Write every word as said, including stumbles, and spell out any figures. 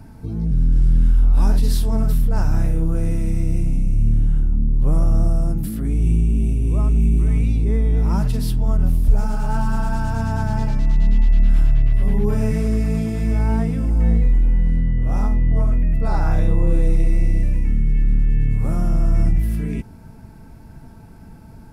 I just wanna fly away, run free, run free yeah. I just wanna fly away, fly away. I wanna fly away, run free.